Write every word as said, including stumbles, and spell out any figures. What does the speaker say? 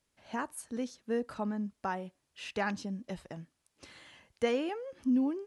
Herzlich willkommen bei Sternchen F M. Dem nun